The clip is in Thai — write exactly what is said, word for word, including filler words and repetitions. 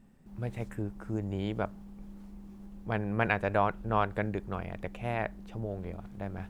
ไม่ใช่คือคืนนี้แบบมันมันอาจจะนอนนอนกันดึกหน่อยอะแต่แค่ชั่วโมงเดียวได้ไหม